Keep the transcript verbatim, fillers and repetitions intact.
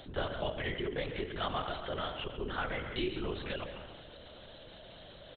जर कॉपरेटिव्ह बँकेत कामाक आसतना चुकून हांवें डील क्लोज केलो